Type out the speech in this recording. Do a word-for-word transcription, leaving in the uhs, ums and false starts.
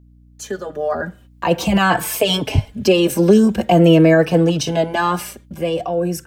to the war. I cannot thank Dave Loop and the American Legion enough. They always